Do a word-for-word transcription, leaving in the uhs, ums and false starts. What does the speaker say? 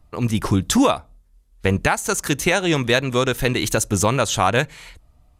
Um die Kultur, wenn das das Kriterium werden würde, fände ich das besonders schade.